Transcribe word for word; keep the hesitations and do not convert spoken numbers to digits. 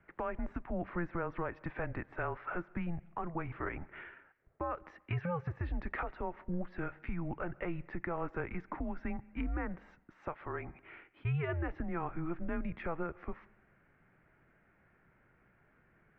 Biden's support for Israel's right to defend itself has been unwavering. But Israel's decision to cut off water, fuel and aid to Gaza is causing immense suffering. He and Netanyahu have known each other for